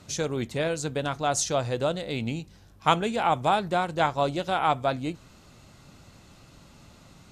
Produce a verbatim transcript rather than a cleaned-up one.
رویترز به نقل از شاهدان عینی حمله اول در دقایق اولیه